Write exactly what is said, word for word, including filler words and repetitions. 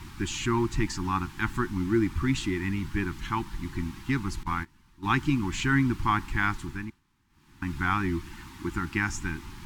The show takes a lot of effort, and we really appreciate any bit of help you can give us by liking or sharing the podcast with any value with our guests that